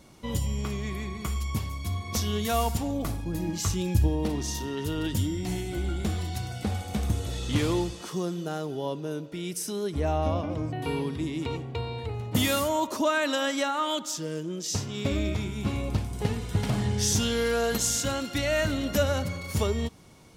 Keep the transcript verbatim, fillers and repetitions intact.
只要不灰心不失意，有困难我们彼此要努力，有快乐要珍惜，使人生变得纷